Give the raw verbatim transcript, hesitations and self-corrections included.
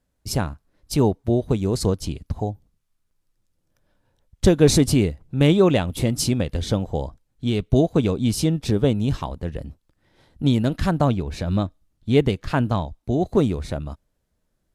下就不会有所解脱。这个世界没有两全其美的生活，也不会有一心只为你好的人。你能看到有什么，也得看到不会有什么。